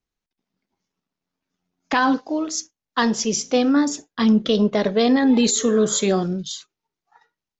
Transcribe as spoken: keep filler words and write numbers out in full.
Càlculs en sistemes en què intervenen dissolucions.